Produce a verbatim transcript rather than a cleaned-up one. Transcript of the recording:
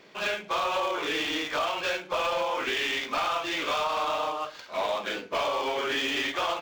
den Paulik, an den Paulik, Mardi Gras, an den Paulik, an